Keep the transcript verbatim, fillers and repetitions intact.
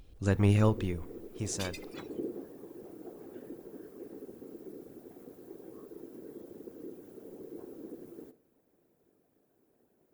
"Let me help you," he said.